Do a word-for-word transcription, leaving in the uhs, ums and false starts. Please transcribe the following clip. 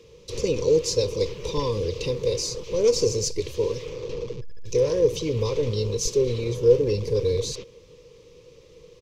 Playing old stuff like Pong or Tempest. What else is this good for? There are a few modern games that still use rotary encoders.